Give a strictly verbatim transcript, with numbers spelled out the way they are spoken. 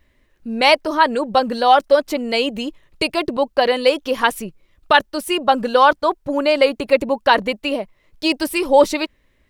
ਮੈਂ ਤੁਹਾਨੂੰ ਬੰਗਲੌਰ ਤੋਂ ਚੇਨੱਈ ਦੀ ਟਿਕਟ ਬੁੱਕ ਕਰਨ ਲਈ ਕਿਹਾ ਸੀ ਪਰ ਤੁਸੀਂ ਬੰਗਲੌਰ ਤੋਂ ਪੁਣੇ ਲਈ ਟਿਕਟ ਬੁੱਕ ਕਰ ਦਿੱਤੀ ਹੈ। ਕੀ ਤੁਸੀਂ ਹੋਸ਼ ਵਿੱਚ